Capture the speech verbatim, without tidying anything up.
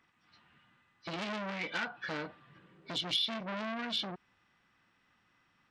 The Hemingway Up Cup has received numerous